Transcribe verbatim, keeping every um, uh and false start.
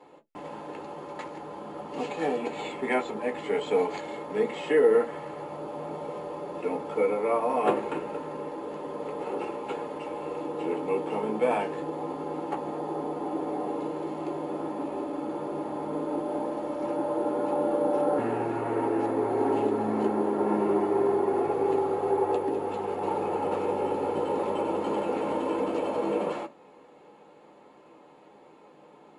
Okay, we got some extra, so make sure don't cut it all off. There's no coming back.